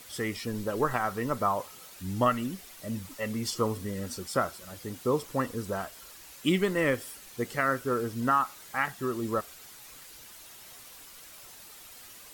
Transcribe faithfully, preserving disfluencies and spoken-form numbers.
conversation that we're having about money and, and these films being a success. And I think Phil's point is that even if the character is not accurately represented,